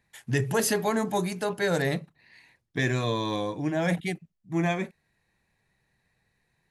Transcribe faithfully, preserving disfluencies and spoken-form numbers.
Después se pone un poquito peor, ¿eh? Pero una vez que, una vez